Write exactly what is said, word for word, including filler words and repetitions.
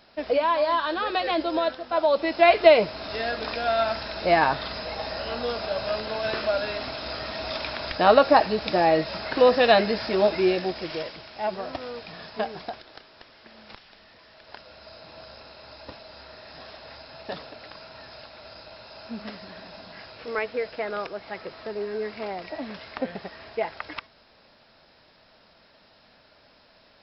Yeah, yeah, I know I didn't do much about it right there. Yeah, because yeah. I don't know if I'm going anybody. Now look at this, guys. Closer than this you won't be able to get ever. From right here, Kendall, it looks like it's sitting on your head. Yeah.